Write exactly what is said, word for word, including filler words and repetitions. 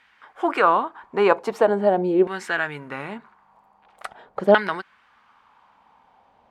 혹여 내 옆집 사는 사람이 일본 사람인데 그 사람 너무